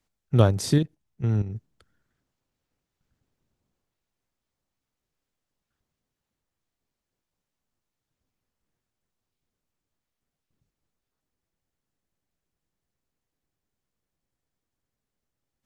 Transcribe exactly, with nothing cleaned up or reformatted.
暖气，嗯